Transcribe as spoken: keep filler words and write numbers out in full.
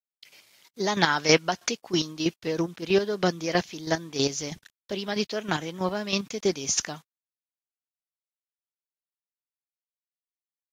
La nave batté quindi per un periodo bandiera finlandese, prima di tornare nuovamente tedesca.